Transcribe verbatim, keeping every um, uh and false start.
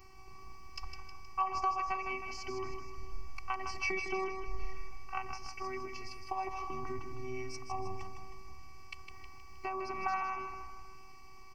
I want to start by telling you a story, and it's a true story, and it's a story which is five hundred years old. There was a man